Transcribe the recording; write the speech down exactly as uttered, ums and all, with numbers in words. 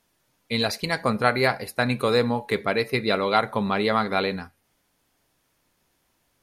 En la esquina contraria está Nicodemo que parece dialogar con María Magdalena.